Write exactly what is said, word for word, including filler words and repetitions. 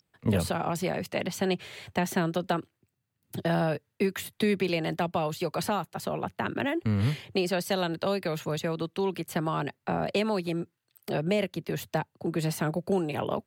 jossain asiayhteydessä, niin tässä on tota, ö, yksi tyypillinen tapaus, joka saattaisi olla tämmöinen. Mm-hmm. Niin se olisi sellainen, että oikeus voisi joutua tulkitsemaan ö, emojin ö, merkitystä, kun kyseessä on kuin kunnianloukkaus.